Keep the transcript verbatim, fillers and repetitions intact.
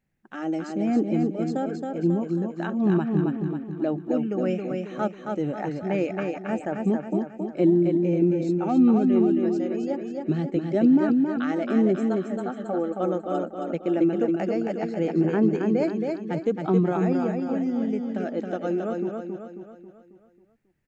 علشان البشر المخ بتاعهم محدود، لو كل واحد حط أخلاق حسب مخه ال ال مش عمر البشرية ما هتتجمع على إن الصح صح والغلط غلط، لكن لما تبقى جاية الأخلاق من عند إله هتبقى مراعية كل الت- التغيرات.